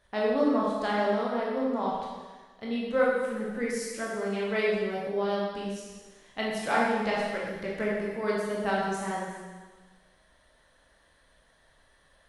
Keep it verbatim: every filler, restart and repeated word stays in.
I will not die alone, I will not. And he broke from the priest, struggling and raving like a wild beast, and striving desperately to break the cords that bound his hands.